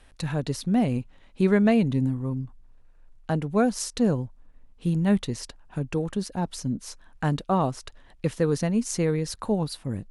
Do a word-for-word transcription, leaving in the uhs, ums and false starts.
To her dismay, he remained in the room, and worse still, he noticed her daughter's absence and asked if there was any serious cause for it.